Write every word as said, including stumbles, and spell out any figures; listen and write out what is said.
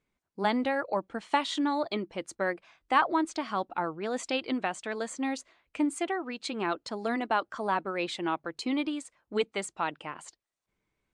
lender, or professional in Pittsburgh that wants to help our real estate investor listeners, consider reaching out to learn about collaboration opportunities with this podcast.